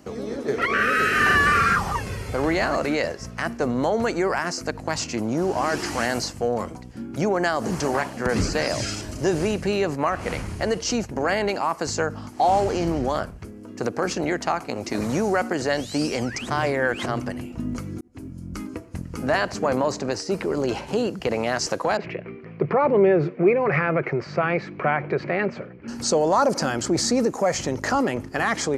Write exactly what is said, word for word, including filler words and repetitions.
You do. The reality is, at the moment you're asked the question, you are transformed. You are now the director of sales, the V P of marketing, and the chief branding officer all in one. To the person you're talking to, you represent the entire company. That's why most of us secretly hate getting asked the question. The problem is we don't have a concise, practiced answer. So a lot of times we see the question coming and actually